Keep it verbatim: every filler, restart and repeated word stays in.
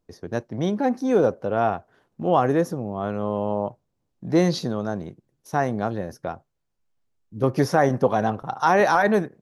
ですよ。だって民間企業だったら、もうあれですもん、あのー電子の何、サインがあるじゃないですか。ドキュサインとかなんか、あれ、ああいうの